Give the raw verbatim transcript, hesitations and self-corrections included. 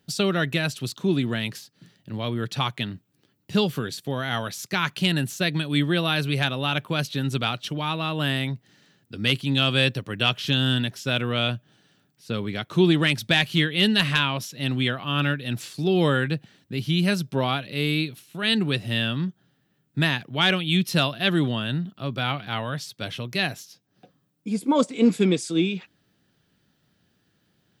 So our guest was Coolie Ranks, and while we were talking pilfers for our Ska Canon segment, we realized we had a lot of questions about Chua La Lang, the making of it, the production, et cetera. So we got Coolie Ranks back here in the house, and we are honored and floored that he has brought a friend with him. Matt, why don't you tell everyone about our special guest? He's most infamously